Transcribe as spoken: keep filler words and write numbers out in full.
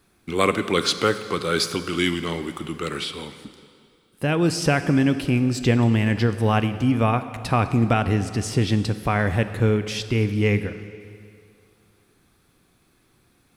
A lot of people expect, but I still believe, you know, we could do better. So that was Sacramento Kings general manager Vlade Divac talking about his decision to fire head coach Dave Joerger.